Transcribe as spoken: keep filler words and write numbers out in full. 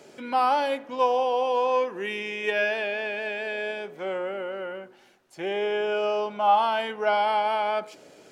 my glory ever, till my rapture